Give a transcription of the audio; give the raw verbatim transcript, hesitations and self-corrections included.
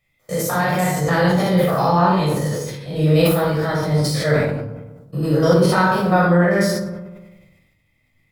This podcast is not intended for all audiences, and you may find the content disturbing. We will be talking about murders